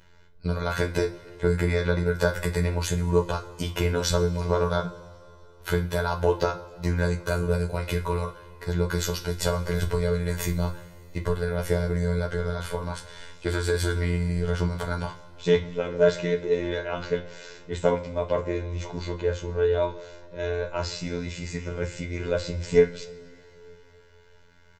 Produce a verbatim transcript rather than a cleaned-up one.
No, no, la gente lo que quería es la libertad que tenemos en Europa y que no sabemos valorar frente a la bota de una dictadura de cualquier color, que es lo que sospechaban que les podía venir encima y por desgracia ha venido en la peor de las formas. Y ese, ese es mi resumen, Fernando. Sí, la verdad es que eh, Ángel, esta última parte del discurso que ha subrayado, eh, ha sido difícil de recibirla sin cierto